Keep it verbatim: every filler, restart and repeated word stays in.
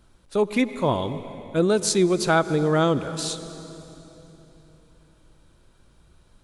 So keep calm, and let's see what's happening around us.